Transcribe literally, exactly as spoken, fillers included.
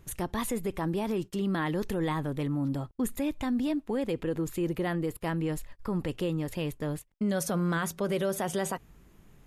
capaces de cambiar el clima al otro lado del mundo. Usted también puede producir grandes cambios con pequeños gestos. No son más poderosas las